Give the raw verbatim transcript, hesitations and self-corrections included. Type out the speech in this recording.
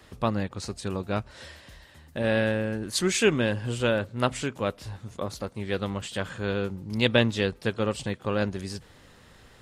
pana jako socjologa. E, słyszymy, że na przykład w ostatnich wiadomościach e, nie będzie tegorocznej kolędy wizyty